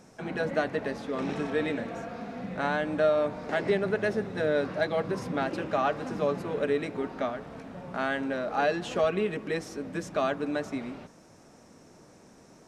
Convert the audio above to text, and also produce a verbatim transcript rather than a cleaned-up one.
Meters that they test you on, which is really nice. And uh, at the end of the test, uh, I got this matcher card, which is also a really good card. And uh, I'll surely replace this card with my C V.